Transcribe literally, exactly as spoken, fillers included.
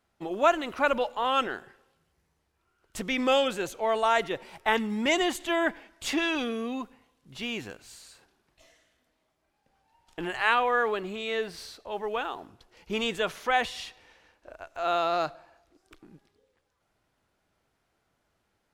What an incredible honor to be Moses or Elijah and minister to Jesus in an hour when he is overwhelmed. He needs a fresh uh,